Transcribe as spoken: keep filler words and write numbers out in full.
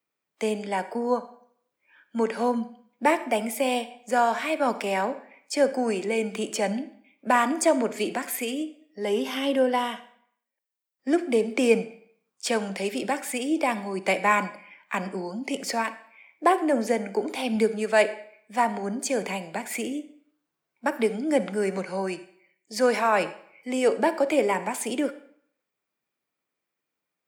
tên là Cua. Một hôm, bác đánh xe dò hai bò kéo, chở củi lên thị trấn, bán cho một vị bác sĩ, lấy hai đô la. Lúc đếm tiền, trông thấy vị bác sĩ đang ngồi tại bàn, ăn uống thịnh soạn. Bác nông dân cũng thèm được như vậy và muốn trở thành bác sĩ. Bác đứng ngẩn người một hồi, rồi hỏi liệu bác có thể làm bác sĩ được.